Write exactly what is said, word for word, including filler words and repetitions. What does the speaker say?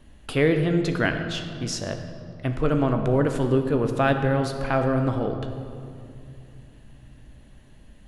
"Carried him to Greenwich," he said, "and put him on a board a felucca with five barrels of powder in the hold."